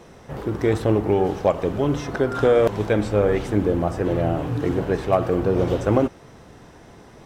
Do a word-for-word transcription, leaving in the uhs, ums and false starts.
Cred că este un lucru foarte bun și cred că putem să extindem asemenea exemple și la alte unități de învățământ.